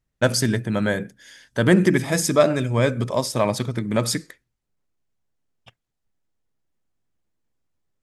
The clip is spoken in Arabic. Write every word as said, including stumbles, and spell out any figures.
نفس الاهتمامات. طب انت بتحس بقى ان الهوايات بتأثر على ثقتك بنفسك؟